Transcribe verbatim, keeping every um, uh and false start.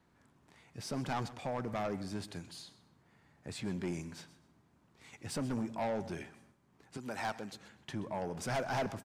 is sometimes part of our existence as human beings. It's something we all do. Something that happens to all of us. I had, I had a